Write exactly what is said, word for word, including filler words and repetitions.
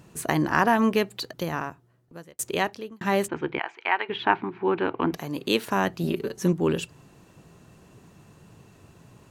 es einen Adam gibt, der übersetzt Erdling heißt, also der aus Erde geschaffen wurde, und eine Eva, die symbolisch